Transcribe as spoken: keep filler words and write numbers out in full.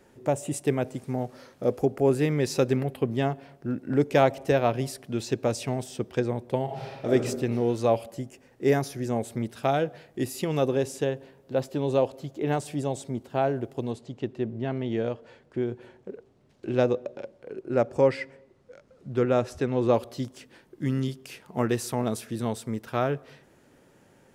Pas systématiquement euh, proposé, mais ça démontre bien le, le caractère à risque de ces patients se présentant avec sténose aortique et insuffisance mitrale. Et si on adressait la sténose aortique et l'insuffisance mitrale, le pronostic était bien meilleur que l'approche de la sténose aortique unique en laissant l'insuffisance mitrale.